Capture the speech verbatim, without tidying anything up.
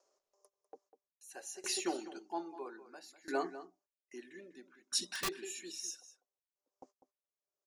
Sa section de handball masculin est l'une des plus titrées de Suisse.